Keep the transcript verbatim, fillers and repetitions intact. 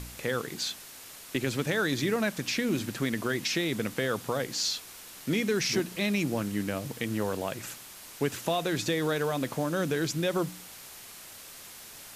Harry's. Because with Harry's, you don't have to choose between a great shave and a fair price. Neither should anyone you know in your life. With Father's Day right around the corner, there's never